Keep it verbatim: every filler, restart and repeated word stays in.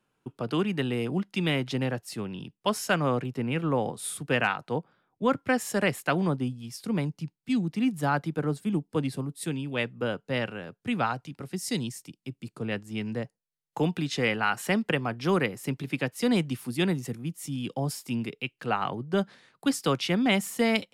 sviluppatori delle ultime generazioni possano ritenerlo superato, WordPress resta uno degli strumenti più utilizzati per lo sviluppo di soluzioni web per privati, professionisti e piccole aziende. Complice la sempre maggiore semplificazione e diffusione di servizi hosting e cloud, questo C M S